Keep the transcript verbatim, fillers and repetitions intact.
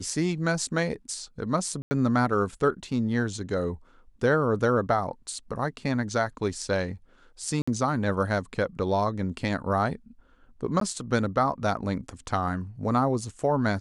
See, messmates, it must have been the matter of thirteen years ago, there or thereabouts, but I can't exactly say, seeing's I never have kept a log and can't write, but must have been about that length of time, when I was a foremast